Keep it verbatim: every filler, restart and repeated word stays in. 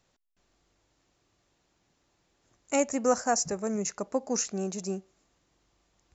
эй ты блохастая вонючка покушать не эйч ди